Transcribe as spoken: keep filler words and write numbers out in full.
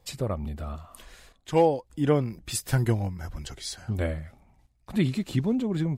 치더랍니다. 저 이런 비슷한 경험 해본 적 있어요. 네. 근데 이게 기본적으로 지금